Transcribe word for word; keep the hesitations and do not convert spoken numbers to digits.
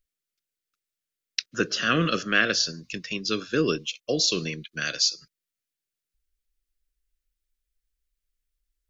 The Town of Madison contains a village also named Madison.